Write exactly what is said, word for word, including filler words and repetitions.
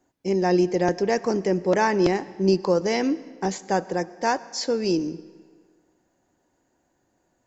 En la literatura contemporània, Nicodem ha estat tractat sovint.